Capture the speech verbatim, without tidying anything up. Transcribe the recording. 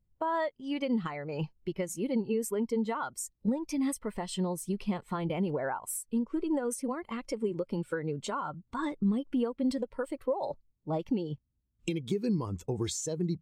But you didn't hire me because you didn't use LinkedIn Jobs. LinkedIn has professionals you can't find anywhere else, including those who aren't actively looking for a new job, but might be open to the perfect role, like me. In a given month, over seventy